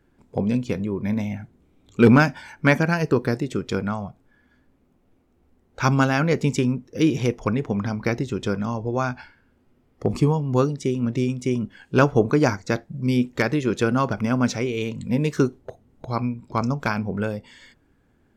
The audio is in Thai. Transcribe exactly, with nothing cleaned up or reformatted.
ผมยังเขียนอยู่แน่ๆหรือแม้แม้กระทั่งไอ้ตัว gratitude journal ทำมาแล้วเนี่ยจริงๆไอ้เหตุผลที่ผมทำ gratitude journal เพราะว่าผมคิดว่ามันเวิร์กจริงๆมันดีจริงๆแล้วผมก็อยากจะมี gratitude journal แบบนี้เอามาใช้เองนี่นี่คือความความต้องการผมเลย